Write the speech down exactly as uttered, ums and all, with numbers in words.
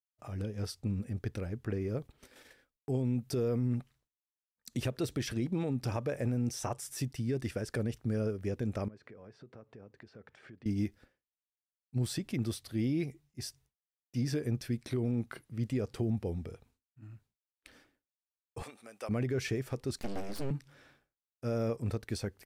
allerersten M P drei Player. Und ähm, ich habe das beschrieben und habe einen Satz zitiert. Ich weiß gar nicht mehr, wer den damals geäußert hat. Der hat gesagt, für die Musikindustrie ist diese Entwicklung wie die Atombombe. Mhm. Und mein damaliger Chef hat das gelesen äh, und hat gesagt,